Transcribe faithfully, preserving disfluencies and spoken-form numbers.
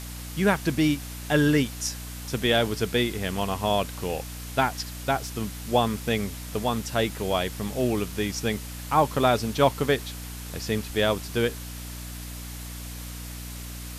You have to be elite to be able to beat him on a hardcore. That's that's the one thing, the one takeaway from all of these things. Alcaraz and Djokovic, they seem to be able to do it.